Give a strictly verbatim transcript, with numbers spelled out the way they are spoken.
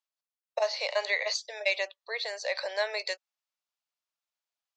But he underestimated Britain's economic